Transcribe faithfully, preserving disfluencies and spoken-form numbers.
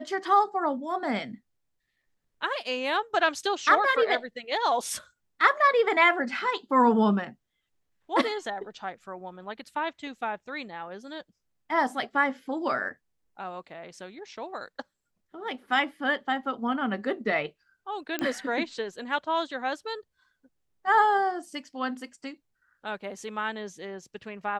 you're tall for a woman. I am, but I'm still short I'm for even, everything else. I'm not even average height for a woman. What is average height for a woman? Like it's five two, five three now, isn't it? Yeah, it's like five four. Oh, okay. So you're short. I'm like five foot, five foot one on a good day. Oh, goodness gracious. And how tall is your husband? Uh, six one, six two. Okay, see, mine is is between five